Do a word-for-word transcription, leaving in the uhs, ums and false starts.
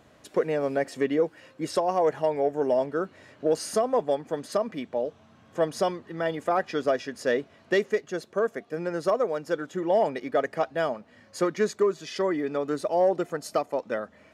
putting in on the next video, you saw how it hung over longer. Well, some of them, from some people, from some manufacturers I should say, they fit just perfect, and then there's other ones that are too long that you got to cut down. So it just goes to show you, you know, there's all different stuff out there.